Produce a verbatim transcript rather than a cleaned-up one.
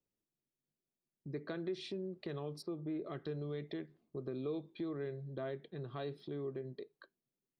The condition can also be attenuated with a low purine diet and high fluid intake.